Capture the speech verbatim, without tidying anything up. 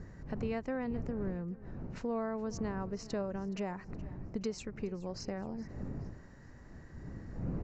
At the other end of the room, Flora was now bestowed on Jack, the disreputable sailor.